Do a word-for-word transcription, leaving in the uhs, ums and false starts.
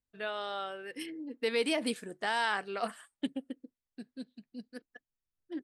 No, de- deberías disfrutarlo.